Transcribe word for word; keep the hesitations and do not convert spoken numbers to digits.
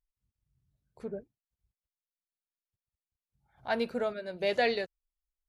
그래? 아니, 그러면은 매달려.